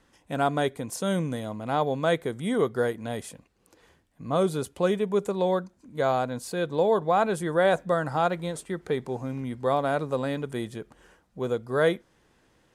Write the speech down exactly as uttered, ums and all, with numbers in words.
and I may consume them, and I will make of you a great nation. And Moses pleaded with the Lord God and said, Lord, why does your wrath burn hot against your people, whom you brought out of the land of Egypt with a great